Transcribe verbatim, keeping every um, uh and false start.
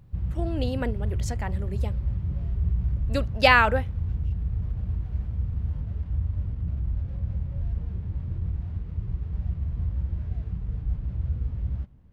พรุ่งนี้มันวันหยุดเทศกาลฮาโลวีนหรือยังหยุดยาวด้วย